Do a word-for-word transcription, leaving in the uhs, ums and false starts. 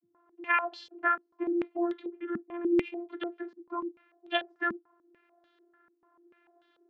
Now, that's been for computer animation production system. That's them.